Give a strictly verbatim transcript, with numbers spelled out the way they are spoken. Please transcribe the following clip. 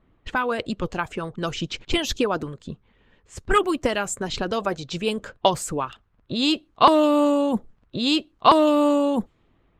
trwałe i potrafią nosić ciężkie ładunki. Spróbuj teraz naśladować dźwięk osła. I o, i o.